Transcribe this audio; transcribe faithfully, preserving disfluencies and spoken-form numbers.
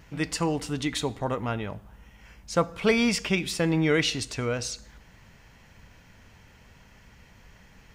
the tool to the Jigsaw product manual. So please keep sending your issues to us.